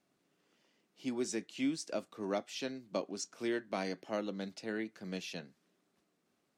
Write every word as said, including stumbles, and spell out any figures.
He was accused of corruption but was cleared by a parliamentary commission.